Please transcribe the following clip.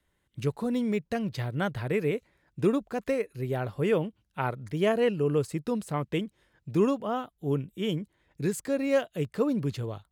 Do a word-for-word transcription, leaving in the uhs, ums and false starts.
ᱡᱚᱠᱷᱚᱱ ᱤᱧ ᱢᱤᱫᱴᱟᱝ ᱡᱷᱟᱨᱱᱟ ᱫᱷᱟᱨᱮ ᱨᱮ ᱫᱩᱲᱩᱵ ᱠᱟᱛᱮ ᱨᱮᱭᱟᱲ ᱦᱚᱭᱚᱝ ᱟᱨ ᱫᱮᱭᱟᱨᱮ ᱞᱚᱞᱚ ᱥᱤᱛᱩᱝ ᱥᱟᱶᱛᱮᱧ ᱫᱩᱲᱩᱵᱼᱟ ᱩᱱ ᱤᱧ ᱨᱟᱹᱥᱠᱟᱹ ᱨᱮᱭᱟᱜ ᱟᱹᱭᱠᱟᱹᱣ ᱤᱧ ᱵᱩᱡᱷᱟᱹᱣᱟ ᱾